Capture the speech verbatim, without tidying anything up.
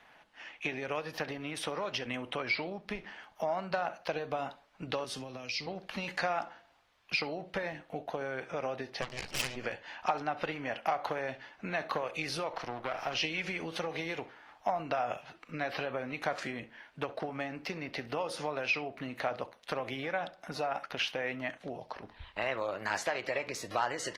ili roditelji nisu rođeni u toj župi, onda treba dozvola župnika župe u kojoj roditelji žive. Ali, na primjer, ako je neko iz okruga, a živi u Trogiru, onda ne trebaju nikakvi dokumenti, niti dozvole župnika do Trogira za krštenje u okrugu. Evo, nastavite, rekli ste dvadeset